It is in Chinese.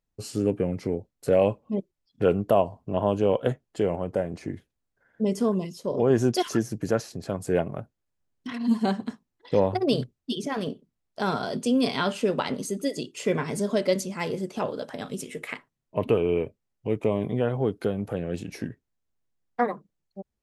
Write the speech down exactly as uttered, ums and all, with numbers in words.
事都不用做，只要没人到，然后就哎、就有人会带你去。没错没错，我也是，最好。其实比较倾向这样啊，对吧？那你你像你呃今年要去玩，你是自己去吗？还是会跟其他也是跳舞的朋友一起去看？哦，对对对，我会跟应该会跟朋友一起去。嗯，